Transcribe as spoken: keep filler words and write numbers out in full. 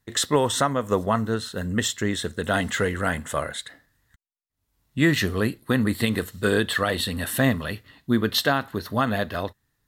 explore some of the wonders and mysteries of the Daintree rainforest. Usually, when we think of birds raising a family, we would start with one adult